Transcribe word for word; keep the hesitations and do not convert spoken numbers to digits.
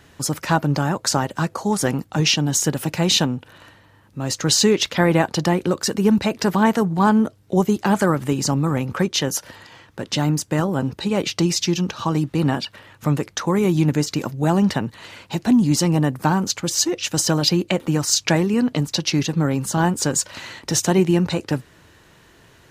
of carbon dioxide are causing ocean acidification. Most research carried out to date looks at the impact of either one or the other of these on marine creatures. But James Bell and PhD student Holly Bennett from Victoria University of Wellington have been using an advanced research facility at the Australian Institute of Marine Sciences to study the impact of